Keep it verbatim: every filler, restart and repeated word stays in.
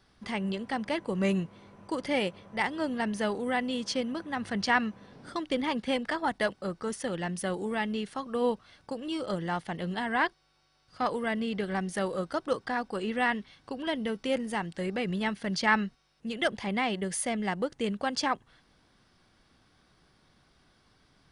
thành những cam kết của mình. Cụ thể, đã ngừng làm dầu urani trên mức năm phần trăm, không tiến hành thêm các hoạt động ở cơ sở làm dầu urani Fordo cũng như ở lò phản ứng Arak. Kho urani được làm dầu ở cấp độ cao của Iran cũng lần đầu tiên giảm tới bảy mươi lăm phần trăm. Những động thái này được xem là bước tiến quan trọng